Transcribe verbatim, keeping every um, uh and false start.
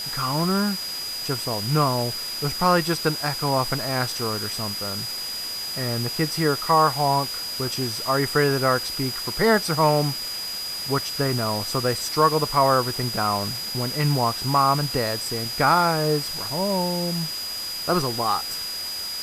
Counter? Chip's all, no, it was probably just an echo off an asteroid or something. And the kids hear a car honk, which is Are You Afraid of the Dark speak for parents are home, which they know, so they struggle to power everything down. When in walks Mom and Dad saying, guys, we're home. That was a lot.